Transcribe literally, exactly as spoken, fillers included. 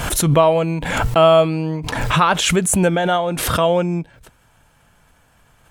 zu bauen, ähm, hart schwitzende Männer und Frauen